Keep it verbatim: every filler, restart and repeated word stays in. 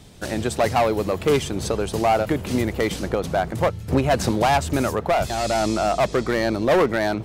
And just like Hollywood locations, so there's a lot of good communication that goes back and forth. We had some last minute requests out on uh, Upper Grand and Lower Grand.